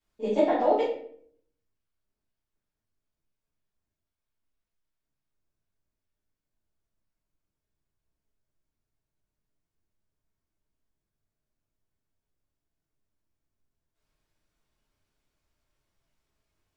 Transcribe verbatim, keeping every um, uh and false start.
thì rất là tốt đấy.